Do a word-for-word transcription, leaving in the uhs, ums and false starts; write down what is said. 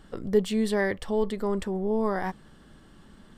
the Jews are told to go into war